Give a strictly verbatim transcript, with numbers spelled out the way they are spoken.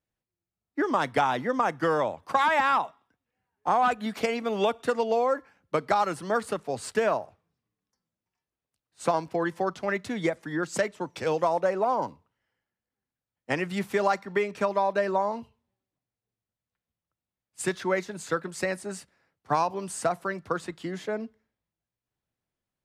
You're my guy. You're my girl. Cry out. Oh, you can't even look to the Lord, but God is merciful still. Psalm forty-four twenty-two, yet for your sakes we're killed all day long. Any of you feel like you're being killed all day long? Situations, circumstances, problems, suffering, persecution.